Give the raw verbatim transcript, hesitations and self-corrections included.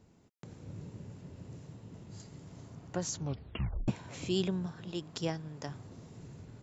посмотреть фильм легенда